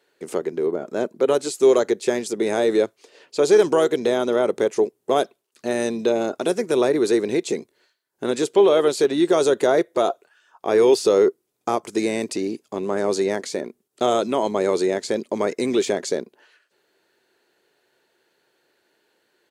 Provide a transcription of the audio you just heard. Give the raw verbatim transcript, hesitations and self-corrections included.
if I can do about that. But I just thought I could change the behaviour. So I see them broken down, they're out of petrol, right? And uh, I don't think the lady was even hitching. And I just pulled over and said, are you guys okay? But I also upped the ante on my Aussie accent. Uh, not on my Aussie accent, on my English accent.